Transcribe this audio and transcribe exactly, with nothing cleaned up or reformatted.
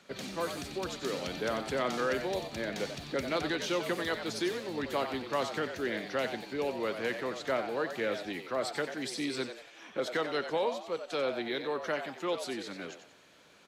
From Carson Sports Grill in downtown Maryville, and uh, got another good show coming up this evening. We'll be talking cross country and track and field with head coach Scott Lorick as the cross country season has come to a close, but uh, the indoor track and field season is